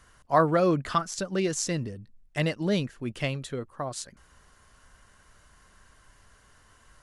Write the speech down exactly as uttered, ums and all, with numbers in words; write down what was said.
Our road constantly ascended, and at length we came to a crossing.